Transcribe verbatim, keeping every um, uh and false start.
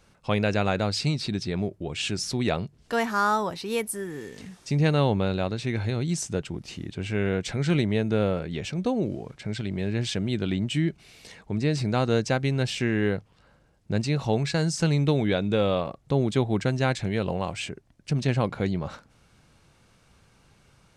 欢迎大家来到新一期的节目，我是苏阳。各位好，我是叶子。今天呢，我们聊的是一个很有意思的主题，就是城市里面的野生动物，城市里面这些神秘的邻居。我们今天请到的嘉宾呢是南京红山森林动物园的动物救护专家陈跃龙老师。这么介绍可以吗？